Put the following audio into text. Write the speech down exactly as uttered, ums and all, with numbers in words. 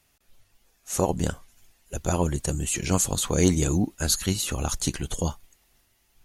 Fort bien ! La parole est à Monsieur Jean-François Eliaou, inscrit sur l'article trois.